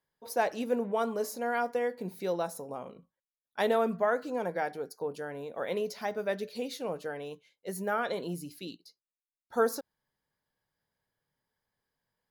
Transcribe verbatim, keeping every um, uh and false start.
hopes that even one listener out there can feel less alone. I know embarking on a graduate school journey or any type of educational journey is not an easy feat. Personally,